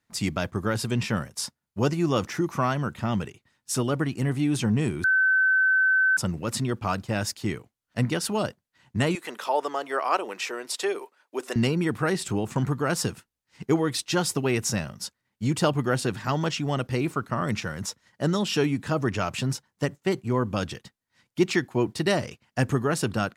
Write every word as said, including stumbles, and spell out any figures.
To you by Progressive Insurance. Whether you love true crime or comedy, celebrity interviews or news, on what's in your podcast queue. And guess what? Now you can call them on your auto insurance too with the Name Your Price tool from Progressive. It works just the way it sounds. You tell Progressive how much you want to pay for car insurance, and they'll show you coverage options that fit your budget. Get your quote today at progressive dot